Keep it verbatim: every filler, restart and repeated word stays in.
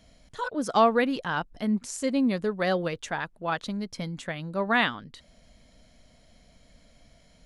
Tot was already up and sitting near the railway track watching the tin train go round.